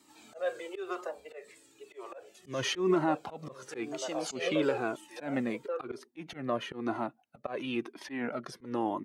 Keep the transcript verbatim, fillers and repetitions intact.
Náisiúnatha poblachtaigh sóisialaithe feiminig agus idirnáisiúnatha a ba iad fíor agus mná.